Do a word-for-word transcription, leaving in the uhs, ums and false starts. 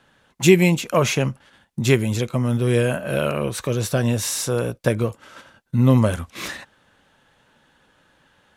dziewięć osiem dziewięć. Rekomenduję skorzystanie z tego numeru.